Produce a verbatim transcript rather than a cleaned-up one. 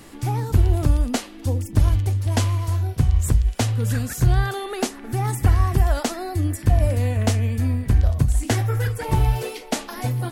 Heaven holds back the clouds, 'cause inside of me there's fire untamed. See, every day I find